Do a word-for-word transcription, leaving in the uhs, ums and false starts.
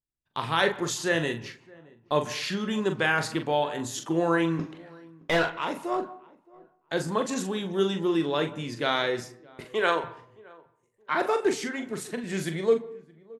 a high percentage of shooting the basketball and scoring. And I thought, as much as we really, really like these guys, you know, I thought the shooting percentages, if you look